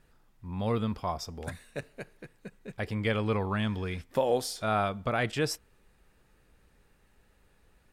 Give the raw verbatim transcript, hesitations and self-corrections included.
More than possible. I can get a little rambly. False. Uh, but I just...